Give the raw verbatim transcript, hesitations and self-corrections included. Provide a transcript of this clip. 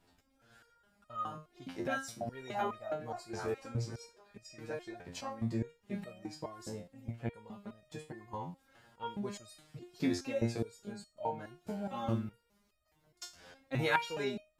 Um, he, that's really how he got most of his victims. He was actually like a charming dude. He'd go to these bars and he'd pick them up and then just bring them home. Um, which was, he, he was gay, so it was, it was all men. Um, and he actually